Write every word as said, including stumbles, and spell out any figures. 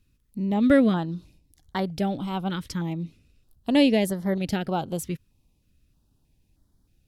Number one, I don't have enough time. I know you guys have heard me talk about this before.